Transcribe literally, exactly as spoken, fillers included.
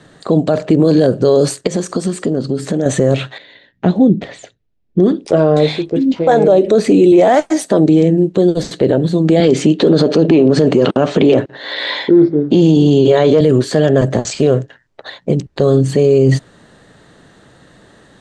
Compartimos las dos esas cosas que nos gustan hacer a juntas, ¿no? Ay, súper Y cuando hay chévere. posibilidades, también pues nos pegamos un viajecito. Nosotros vivimos en Tierra Fría Ujú. y a ella le gusta la natación. Entonces,